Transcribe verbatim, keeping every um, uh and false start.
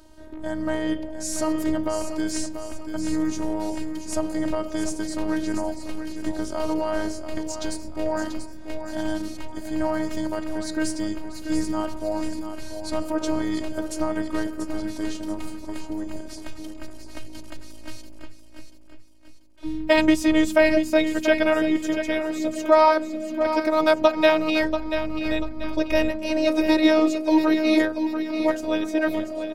and made something about this unusual, something about this that's original, because otherwise it's just boring. And if you know anything about Chris Christie, he's not boring. So unfortunately, it's not a great representation of, of who he is. N B C News fans, thanks for checking out our YouTube channel. Subscribe by clicking on that button down here, and then click on any of the videos over here. Watch the latest interviews.